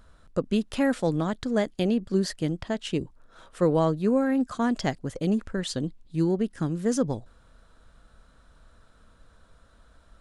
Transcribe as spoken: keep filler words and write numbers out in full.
But be careful not to let any blue skin touch you, for while you are in contact with any person, you will become visible.